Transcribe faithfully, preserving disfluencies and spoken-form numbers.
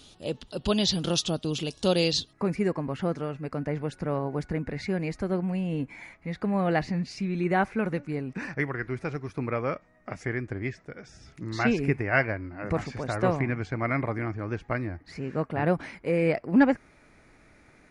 eh, pones en rostro a tus lectores. Coincido con vosotros, me contáis vuestro vuestra impresión y es todo muy... es como la sensibilidad a flor de piel. Ay, porque tú estás acostumbrada a hacer entrevistas, más sí, que te hagan. Además, por supuesto. Estás los fines de semana en Radio Nacional de España. Sigo, claro. Eh, una vez